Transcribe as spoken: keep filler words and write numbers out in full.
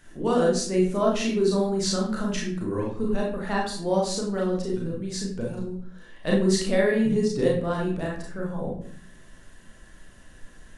was they thought she was only some country girl who had perhaps lost some relative in a recent battle and was carrying his dead body back to her home.